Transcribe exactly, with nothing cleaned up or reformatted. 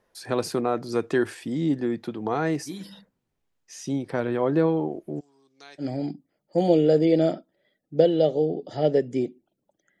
relacionados a ter filho e tudo mais. Ixi. Sim, cara, e olha o, o... هم هم الذين بلغوا هذا الدين